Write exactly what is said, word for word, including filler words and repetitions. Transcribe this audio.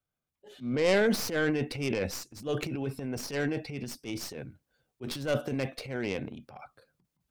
Mare Serenitatis is located within the Serenitatis Basin, which is of the Nectarian epoch.